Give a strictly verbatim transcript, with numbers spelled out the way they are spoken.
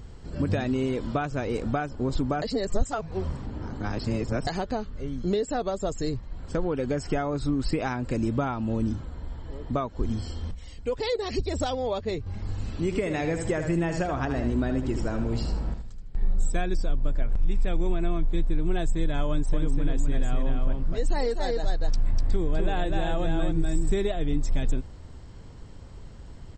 mutane ba sa wasu ba shi yasa sabo shi yasa haka me yasa ba sa sai saboda gaskiya wasu sai a hankali ba moni ba kuɗi. To kai na kake samowa kai? Ni kai na gaskiya sai na sha wahala ne ma nake samo shi. Salisu Abubakar lita goma na man fetur muna sai da hawan sai muna sai da hawan. Me yasa ya tsada? To wallahi da wannan sai dai abinci ka can.